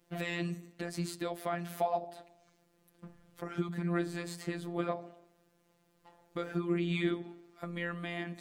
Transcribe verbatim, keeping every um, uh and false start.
Then does he still find fault? For who can resist his will? But who are you, a mere man,